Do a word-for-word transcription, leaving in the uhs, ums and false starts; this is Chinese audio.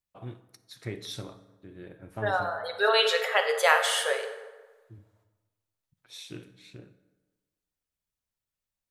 嗯，是可以吃嘛，对不对？很放心。对啊，你不用一直看着加水。是是。